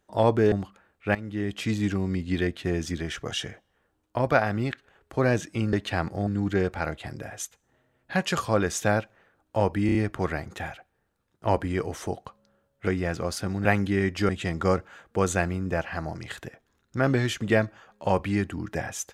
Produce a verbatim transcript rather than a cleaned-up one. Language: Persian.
آب عمق رنگ چیزی رو میگیره که زیرش باشه. آب عمیق پر از این کم عمق نور پراکنده است. هرچه خالصتر، آبی پررنگتر. آبی افق، رایی از آسمون، رنگ جایی که انگار با زمین در هم آمیخته. من بهش میگم آبی دوردست.